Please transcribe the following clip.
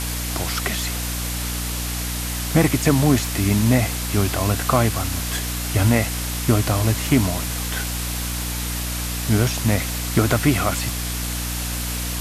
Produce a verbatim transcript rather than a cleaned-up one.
poskesi. Merkitse muistiin ne, joita olet kaivannut, ja ne, joita olet himoinut. Myös ne, joita vihasit.